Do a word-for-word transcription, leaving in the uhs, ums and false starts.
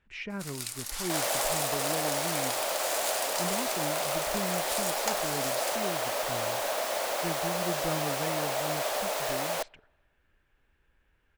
Shadows reposed upon the lower leaves, and often between two separated fields of corn there glided down a ray of unspeakable luster.